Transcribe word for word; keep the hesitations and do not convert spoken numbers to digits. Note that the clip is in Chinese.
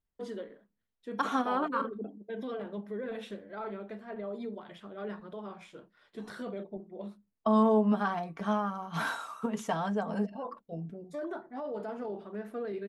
记的人，就把把我啊，跟做了两个不认识，然后你要跟他聊一晚上，聊两个多小时，就特别恐怖。Oh my god！我想想我就觉得然后恐怖。真的，然后我当时我旁边分了一个